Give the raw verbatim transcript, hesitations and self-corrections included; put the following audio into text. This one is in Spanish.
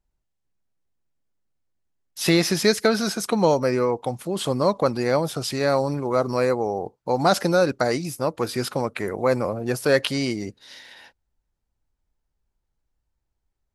Sí, sí, sí, es que a veces es como medio confuso, ¿no? Cuando llegamos así a un lugar nuevo, o más que nada del país, ¿no? Pues sí es como que, bueno, ya estoy aquí.